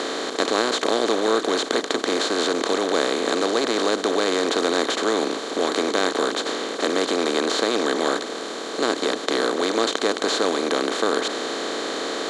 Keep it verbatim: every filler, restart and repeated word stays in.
At last all the work was picked to pieces and put away, and the lady led the way into the next room, walking backwards, and making the insane remark, "Not yet, dear, we must get the sewing done first."